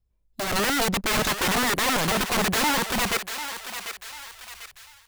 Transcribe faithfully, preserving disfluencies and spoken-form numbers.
எல்லாம் இது போன்ற கொடுமைகள் நடந்து கொண்டுதான் இருக்கிறது.